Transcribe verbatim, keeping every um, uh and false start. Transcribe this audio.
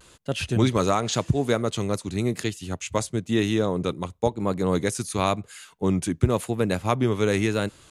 Das stimmt. Muss ich mal sagen, Chapeau, wir haben das schon ganz gut hingekriegt. Ich habe Spaß mit dir hier und das macht Bock, immer neue Gäste zu haben. Und ich bin auch froh, wenn der Fabi mal wieder hier sein